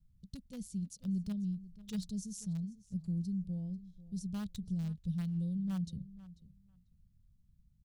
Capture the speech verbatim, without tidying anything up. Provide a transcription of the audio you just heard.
took their seats on the dummy just as the sun, a golden ball, was about to glide behind Lone Mountain.